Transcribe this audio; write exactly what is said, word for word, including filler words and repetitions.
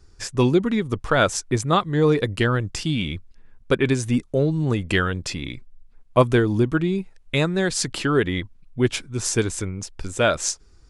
The liberty of the press is not merely a guarantee, but it is the only guarantee of their liberty and their security which the citizens possess.